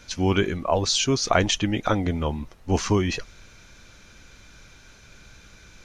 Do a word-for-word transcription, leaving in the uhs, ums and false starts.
Es wurde im Ausschuss einstimmig angenommen, wofür ich